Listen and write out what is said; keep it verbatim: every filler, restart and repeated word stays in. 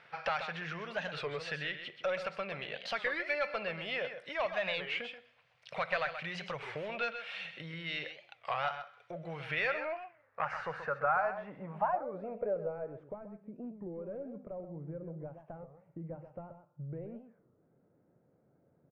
taxa de juros, a redução do Selic, antes da pandemia. Só que aí veio a pandemia e, obviamente, com aquela crise profunda e a, o governo, a sociedade e vários empresários quase que implorando para o governo gastar e gastar bem,